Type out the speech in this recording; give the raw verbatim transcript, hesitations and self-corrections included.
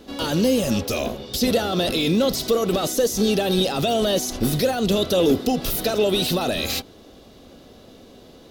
A nejen to, přidáme i noc pro dva se snídaní a wellness v Grand Hotelu Pup v Karlových Varech.